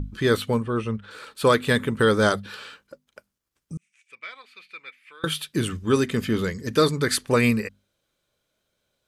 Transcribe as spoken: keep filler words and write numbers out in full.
P S one version, so I can't compare that. The battle system at first is really confusing. It doesn't explain